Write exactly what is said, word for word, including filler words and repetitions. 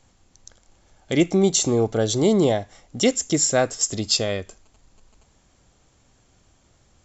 Ритмичные упражнения детский сад встречает.